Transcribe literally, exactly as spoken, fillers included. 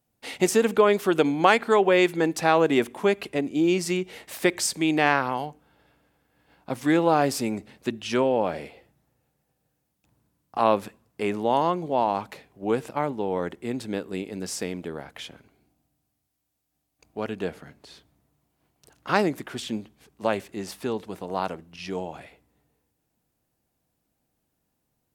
Instead of going for the microwave mentality of quick and easy, fix me now, of realizing the joy of a long walk with our Lord intimately in the same direction. What a difference. I think the Christian life is filled with a lot of joy.